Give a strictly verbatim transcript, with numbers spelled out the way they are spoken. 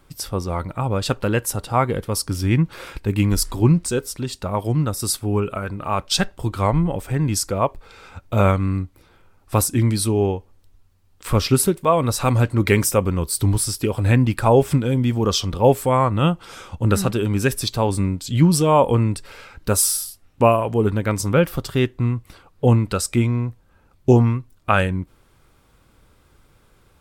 Versagen. Aber ich habe da letzter Tage etwas gesehen, da ging es grundsätzlich darum, dass es wohl eine Art Chatprogramm auf Handys gab, ähm, was irgendwie so verschlüsselt war und das haben halt nur Gangster benutzt. Du musstest dir auch ein Handy kaufen irgendwie, wo das schon drauf war, ne? Und das mhm. hatte irgendwie sechzigtausend User und das war wohl in der ganzen Welt vertreten und das ging um ein